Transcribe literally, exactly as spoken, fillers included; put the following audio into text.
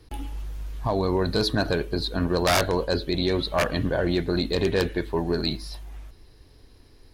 However, this method is unreliable as videos are invariably edited before release.